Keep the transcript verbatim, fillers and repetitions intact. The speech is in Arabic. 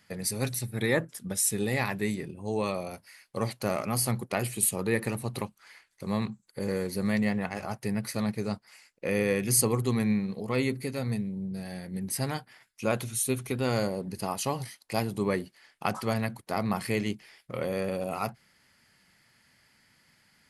يعني سافرت سفريات بس اللي هي عادية، اللي هو رحت أنا أصلا كنت عايش في السعودية كده فترة. تمام، آه زمان يعني قعدت هناك سنة كده. آه لسه برضو من قريب كده، من آه من سنة طلعت في الصيف كده بتاع شهر، طلعت دبي. قعدت بقى هناك، كنت قاعد مع خالي. آه، قعدت